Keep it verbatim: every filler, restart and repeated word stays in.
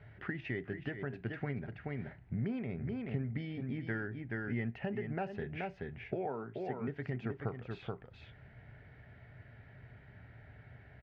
appreciate the appreciate difference the between difference them. Between them. Meaning, Meaning can be can either, be either the intended, the intended message, message or, or significance, significance or purpose. Or purpose.